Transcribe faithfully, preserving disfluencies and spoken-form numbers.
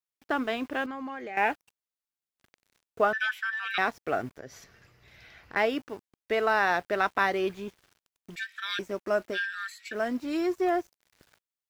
também para não molhar quando molhar as plantas. Aí pela, pela parede eu plantei lindísias,